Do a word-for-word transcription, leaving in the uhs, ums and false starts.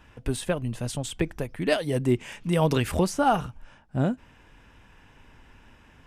Ça peut se faire d'une façon spectaculaire. Il y a des, des André Frossard, hein.